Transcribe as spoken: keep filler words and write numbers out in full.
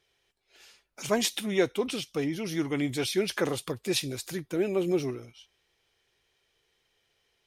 Es va instruir a tots els països i organitzacions que respectessin estrictament les mesures.